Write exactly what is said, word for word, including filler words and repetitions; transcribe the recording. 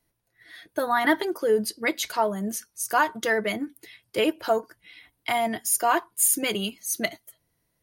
The lineup includes Rich Collins, Scott Durbin, Dave Polk, and Scott "Smitty" Smith.